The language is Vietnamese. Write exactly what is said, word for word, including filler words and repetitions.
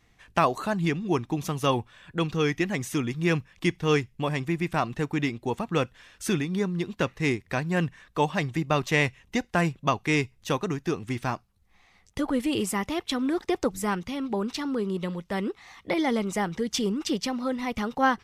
tạo khan hiếm nguồn cung xăng dầu, đồng thời tiến hành xử lý nghiêm, kịp thời mọi hành vi vi phạm theo quy định của pháp luật, xử lý nghiêm những tập thể, cá nhân có hành vi bao che, tiếp tay, bảo kê cho các đối tượng vi phạm. Thưa quý vị, giá thép trong nước tiếp tục giảm thêm bốn trăm mười nghìn đồng một tấn. Đây là lần giảm thứ chín chỉ trong hơn hai tháng qua.